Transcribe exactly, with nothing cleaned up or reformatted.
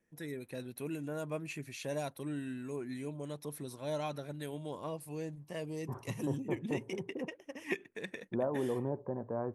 انت كانت بتقول ان انا بمشي في الشارع طول الو- اليوم وانا طفل صغير اقعد اغني قوم اقف وانت بتكلمني. لا، والاغنيه التانيه بتاعت